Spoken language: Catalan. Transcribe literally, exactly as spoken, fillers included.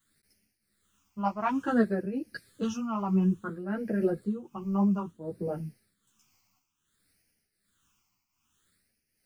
La branca de Garric és un element parlant relatiu al nom del poble.